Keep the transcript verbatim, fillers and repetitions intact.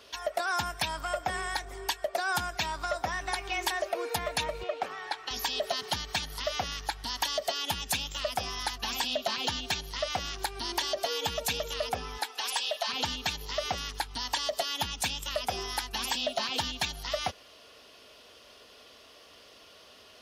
Tô cavalgada, tô cavalgada que essas putas daqui vai ser papapá, papapá na tcheca dela, vai ser vai papapá, papapá na tcheca dela, vai ser vai papapá, papapá na tcheca dela, vai ser vai papapá.